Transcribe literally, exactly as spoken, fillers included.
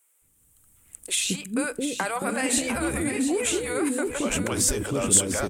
J E. Alors, bah, J E U ou J E. Moi, je précise que dans ce cas,